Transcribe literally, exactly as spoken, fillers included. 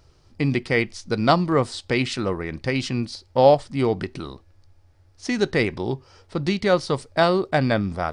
indicates the number of spatial orientations of the orbital. See the table for details of L and M values.